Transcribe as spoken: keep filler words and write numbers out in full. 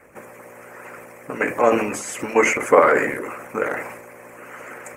Let me unsmushify you there.